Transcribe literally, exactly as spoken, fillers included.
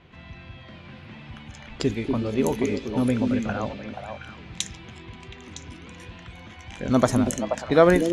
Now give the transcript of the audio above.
Es decir, que cuando digo que no vengo preparado, pero no pasa nada. Quiero abrir